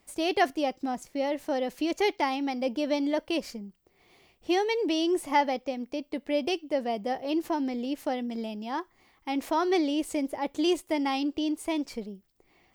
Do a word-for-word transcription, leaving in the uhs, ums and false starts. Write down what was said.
state of the atmosphere for a future time and a given location. Human beings have attempted to predict the weather informally for millennia and formally since at least the nineteenth century.